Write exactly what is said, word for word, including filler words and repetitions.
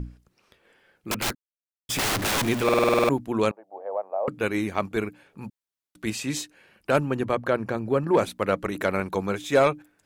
Ledakan ini telah puluhan ribu hewan laut dari hampir empat spesies dan menyebabkan gangguan luas pada perikanan komersial